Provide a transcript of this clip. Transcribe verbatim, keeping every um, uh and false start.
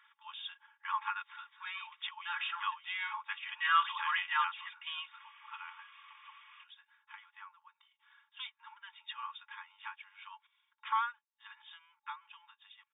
或是让他的次子有九亿选票在选举中还人家选第一次乌克兰来的总统，就是还有这样的问题。所以能不能请邱老师谈一下，就是说他人生当中的这些